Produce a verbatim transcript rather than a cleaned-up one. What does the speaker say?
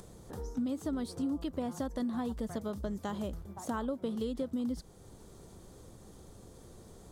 मैं समझती हूँ कि पैसा तन्हाई का सबब बनता है। सालों पहले जब मैंने